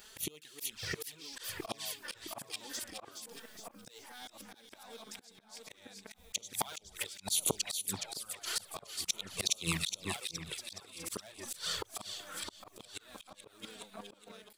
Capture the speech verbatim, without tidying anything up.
I feel like it really shouldn't. Um, for the most part, um, they have had valid reasons and justifiable reasons for wanting to tolerate uh, between his teams. So I don't think it's any threat. Um, but yeah, I really don't know what, like,